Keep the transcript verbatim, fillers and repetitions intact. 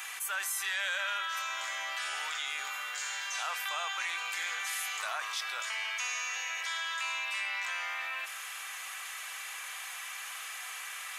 Сосед, у них на фабрике стачка.